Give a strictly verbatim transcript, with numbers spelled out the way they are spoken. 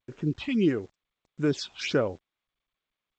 continue this show.